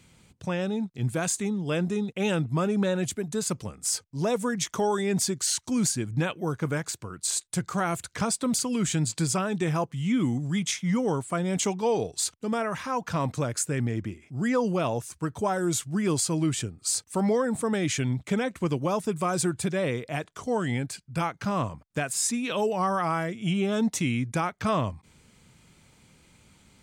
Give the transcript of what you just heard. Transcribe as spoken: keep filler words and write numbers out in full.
planning, investing, lending, and money management disciplines. Leverage Corient's exclusive network of experts to craft custom solutions designed to help you reach your financial goals, no matter how complex they may be. Real wealth requires real solutions. For more information, connect with a wealth advisor today at corient dot com. That's C O R I E N T dot com.